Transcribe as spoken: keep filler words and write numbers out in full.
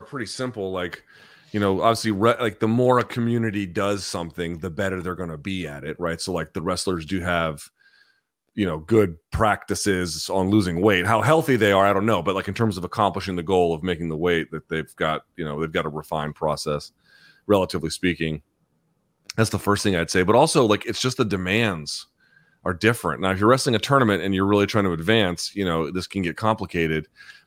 pretty simple. Like, you know, obviously, re- like the more a community does something, the better they're going to be at it, right? So, like the wrestlers do have, you know, good practices on losing weight. How healthy they are, I don't know, but like in terms of accomplishing the goal of making the weight, that they've got, you know, they've got a refined process, relatively speaking. That's the first thing I'd say. But also, like, it's just the demands are different. Now, if you're wrestling a tournament and you're really trying to advance, you know, this can get complicated.